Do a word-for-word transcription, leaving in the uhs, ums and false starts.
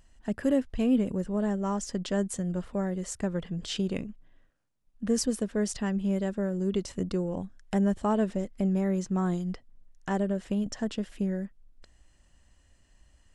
I could have paid it with what I lost to Judson before I discovered him cheating. This was the first time he had ever alluded to the duel, and the thought of it in Mary's mind added a faint touch of fear.